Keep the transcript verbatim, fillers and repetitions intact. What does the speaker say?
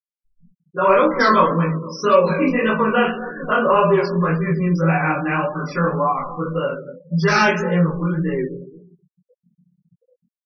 No, I don't care about wins. So, you know, that's, that's obvious with my two teams that I have now for sure locked. With the Jags and the Blue Jays.